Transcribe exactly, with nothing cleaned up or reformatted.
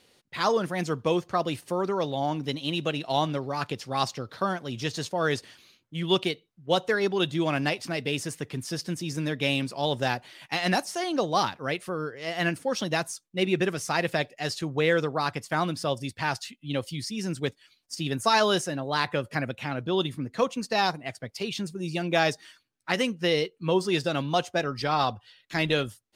Paolo and Franz are both probably further along than anybody on the Rockets roster currently, just as far as you look at what they're able to do on a night-to-night basis, the consistencies in their games, all of that. And that's saying a lot, right? For, and unfortunately, that's maybe a bit of a side effect as to where the Rockets found themselves these past, you know, few seasons with Stephen Silas and a lack of kind of accountability from the coaching staff and expectations for these young guys. I think that Mosley has done a much better job kind of